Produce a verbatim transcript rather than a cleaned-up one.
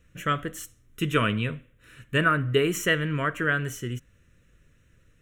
trumpets to join you. Then on day seven, march around the city.